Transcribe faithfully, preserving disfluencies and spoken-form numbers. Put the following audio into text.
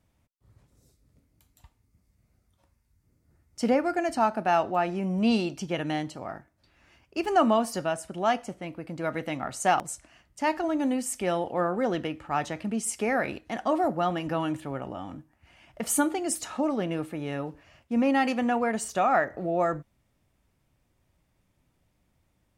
Today we're going to talk about why you need to get a mentor. Even though most of us would like to think we can do everything ourselves, tackling a new skill or a really big project can be scary and overwhelming going through it alone. If something is totally new for you, you may not even know where to start or